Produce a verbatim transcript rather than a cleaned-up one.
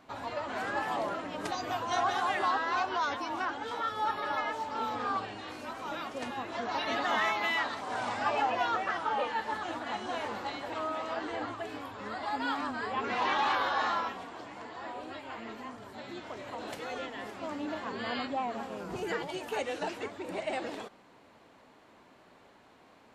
ตัวนี้ไม่ถามน้ำไม่แย่เลยที่ร้านที่เขตเดินเล่นติดพีเอ็ม